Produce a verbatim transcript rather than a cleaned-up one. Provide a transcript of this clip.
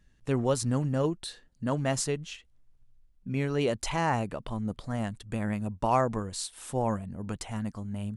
There was no note, no message, merely a tag upon the plant bearing a barbarous foreign or botanical name.